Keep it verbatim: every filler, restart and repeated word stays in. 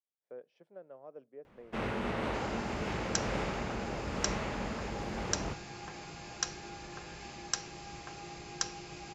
فشفنا انه هذا البيت ميت.